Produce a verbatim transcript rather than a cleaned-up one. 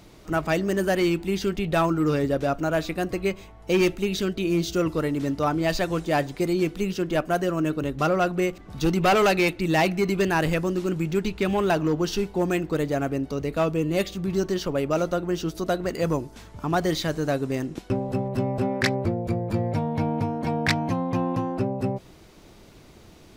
আপনার ফাইল ম্যানেজারে এই অ্যাপ্লিকেশনটি ডাউনলোড হয়ে যাবে, আপনারা সেখান থেকে এই অ্যাপ্লিকেশনটি ইনস্টল করে নেবেন। তো আমি আশা করছি আজকের এই অ্যাপ্লিকেশনটি আপনাদের অনেক অনেক ভালো লাগবে। যদি ভালো লাগে একটি লাইক দিয়ে দিবেন, আর হ্যাঁ বন্ধুগণ ভিডিওটি কেমন লাগলো অবশ্যই কমেন্ট করে জানাবেন। তো দেখা হবে নেক্সট ভিডিওতে, সবাই ভালো থাকবেন, সুস্থ থাকবেন এবং আমাদের সাথে থাকবেন।